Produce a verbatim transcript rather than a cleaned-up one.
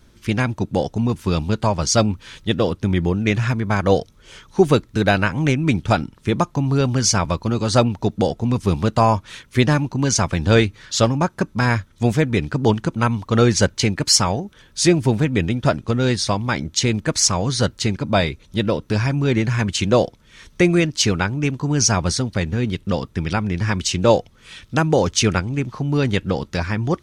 Phía Nam cục bộ có mưa vừa mưa to và dông, nhiệt độ từ mười bốn đến hai mươi ba độ. Khu vực từ Đà Nẵng đến Bình Thuận, phía Bắc có mưa, mưa rào và có nơi có dông, cục bộ có mưa vừa mưa to. Phía Nam có mưa rào vài nơi, gió Đông Bắc cấp ba, vùng ven biển cấp bốn, cấp năm, có nơi giật trên cấp sáu. Riêng vùng ven biển Ninh Thuận có nơi gió mạnh trên cấp sáu, giật trên cấp bảy, nhiệt độ từ hai mươi đến hai mươi chín độ. Tây Nguyên chiều nắng đêm có mưa rào và dông vài nơi, nhiệt độ từ mười lăm đến hai mươi chín độ. Nam Bộ chiều nắng đêm không mưa, nhiệt độ từ hai mươi mốt